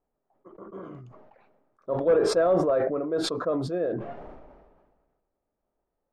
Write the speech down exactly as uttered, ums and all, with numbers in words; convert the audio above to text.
of what it sounds like when a missile comes in.